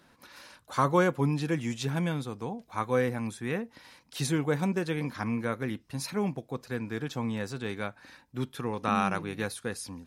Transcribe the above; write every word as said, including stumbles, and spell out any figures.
과거의 본질을 유지하면서도 과거의 향수에 기술과 현대적인 감각을 입힌 새로운 복고 트렌드를 정의해서 저희가 누트로다라고 음. 얘기할 수가 있습니다.